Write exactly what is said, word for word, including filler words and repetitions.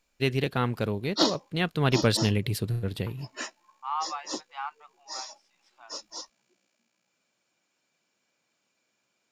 धीरे धीरे काम करोगे तो अपने आप तुम्हारी पर्सनैलिटी सुधर जाएगी। हाँ भाई मैं ध्यान रखूंगा इस चीज का।